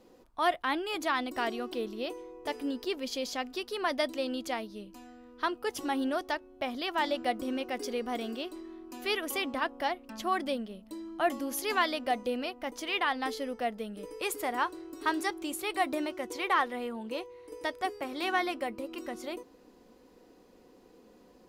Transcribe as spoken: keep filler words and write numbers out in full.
और अन्य जानकारियों के लिए तकनीकी विशेषज्ञ की मदद लेनी चाहिए। हम कुछ महीनों तक पहले वाले गड्ढे में कचरे भरेंगे, फिर उसे ढक कर छोड़ देंगे और दूसरे वाले गड्ढे में कचरे डालना शुरू कर देंगे। इस तरह हम जब तीसरे गड्ढे में कचरे डाल रहे होंगे तब तक पहले वाले गड्ढे के कचरे